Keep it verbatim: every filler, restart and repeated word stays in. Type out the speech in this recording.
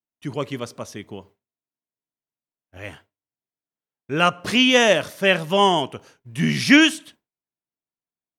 tu crois qu'il va se passer quoi? Rien. La prière fervente du juste